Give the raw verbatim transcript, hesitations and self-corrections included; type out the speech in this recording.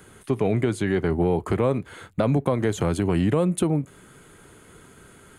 또 옮겨지게 되고 그런 남북 관계 좋아지고 이런 좀